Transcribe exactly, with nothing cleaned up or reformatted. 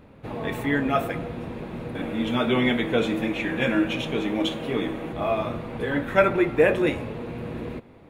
They fear nothing. And he's not doing it because he thinks you're dinner, it's just because he wants to kill you. Uh, they're incredibly deadly.